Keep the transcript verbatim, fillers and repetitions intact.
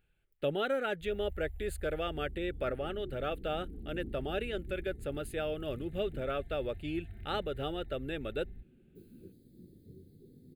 તમારા રાજ્યમાં પ્રેક્ટિસ કરવા માટે પરવાનો ધરાવતા અને તમારી અંતર્ગત સમસ્યાઓનો અનુભવ ધરાવતા વકીલ આ બધામાં તમને મદદ